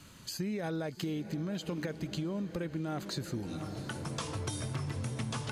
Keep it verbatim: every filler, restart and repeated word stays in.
αλλά και οι τιμές των κατοικιών πρέπει να αυξηθούν.